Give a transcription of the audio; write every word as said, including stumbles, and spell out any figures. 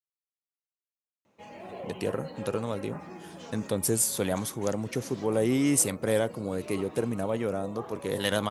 de tierra, un terreno baldío. Entonces solíamos jugar mucho fútbol ahí y siempre era como de que yo terminaba llorando porque él era más